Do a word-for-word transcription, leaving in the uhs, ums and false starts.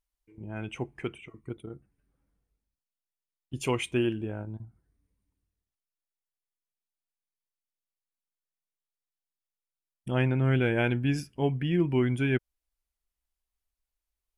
Yani çok kötü, çok kötü. Hiç hoş değildi yani. Aynen öyle. Yani biz o bir yıl boyunca